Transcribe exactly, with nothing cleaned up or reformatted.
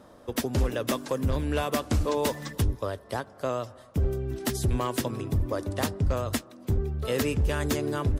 Kumula bako nomla bako Wataka Smile for me, wataka Every kanya ngam